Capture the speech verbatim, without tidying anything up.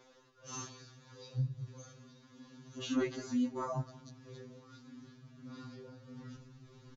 Джой, ты заебал.